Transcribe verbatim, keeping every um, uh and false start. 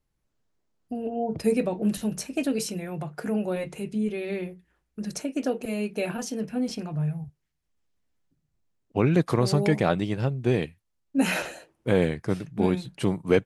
오, 되게 막 엄청 체계적이시네요. 막 그런 거에 대비를 엄청 체계적이게 하시는 편이신가 봐요. 원래 그런 성격이 오, 아니긴 한데, 네, 그 뭐 네. 좀 웹